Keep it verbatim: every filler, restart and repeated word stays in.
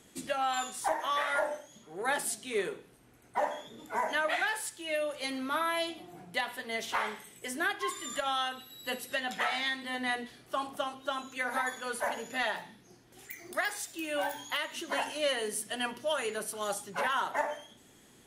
dogs are rescue. Now, rescue, in my definition, is not just a dog that's been abandoned and thump, thump, thump, your heart goes pitty-pat. Rescue actually is an employee that's lost a job.